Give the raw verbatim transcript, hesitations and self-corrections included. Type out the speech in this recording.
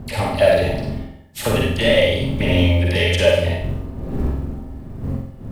become evident for the day, meaning the day of judgment.